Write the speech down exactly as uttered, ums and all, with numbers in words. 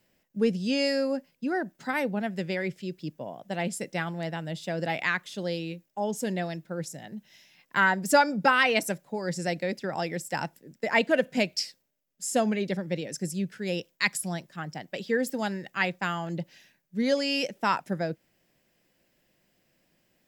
with you, you are probably one of the very few people that I sit down with on this show that I actually also know in person. Um, so I'm biased, of course, as I go through all your stuff. I could have picked so many different videos because you create excellent content. But here's the one I found really thought-provoking.